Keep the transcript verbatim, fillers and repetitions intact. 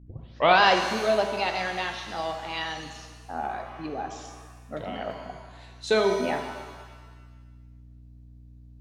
Right, we were looking at international and uh, U S, North America. So, yeah.